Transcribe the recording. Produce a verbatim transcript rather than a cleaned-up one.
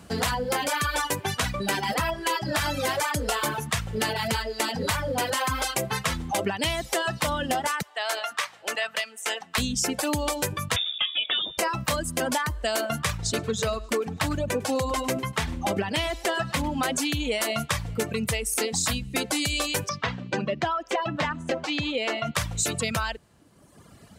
La la la, la la la la la la la la, la la la la la la la. O planetă colorată, unde vrem să fii și tu. Ce-a fost odată și cu jocuri pură pupu. O planetă cu magie, cu prințese și pitici, unde toți ar vrea să fie și cei mari